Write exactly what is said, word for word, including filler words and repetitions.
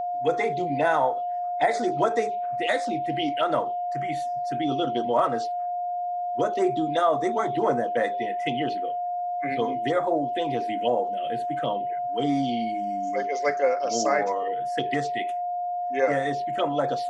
what they do now, actually, what they actually to be, I don't know, to be to be a little bit more honest, what they do now, they weren't doing that back then, ten years ago. Mm-hmm. So their whole thing has evolved now. It's become way it's like it's like a, a more side sadistic. Yeah. yeah, it's become like a